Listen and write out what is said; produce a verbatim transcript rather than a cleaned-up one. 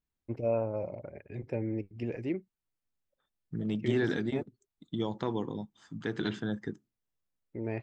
انت انت من الجيل القديم، من الجيل جيل القديم. التسعينات. يعتبر اه في بداية الألفينات كده.